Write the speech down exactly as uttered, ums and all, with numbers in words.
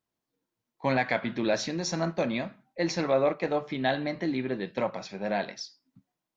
Con la capitulación de San Antonio, El Salvador quedó finalmente libre de tropas federales.